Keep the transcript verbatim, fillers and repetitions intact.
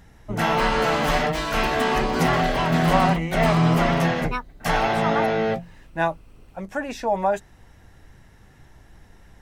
Now, I'm pretty sure most